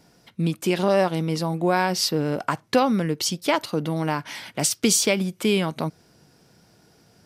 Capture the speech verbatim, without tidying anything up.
mes terreurs et mes angoisses à Tom, le psychiatre, dont la, la spécialité en tant que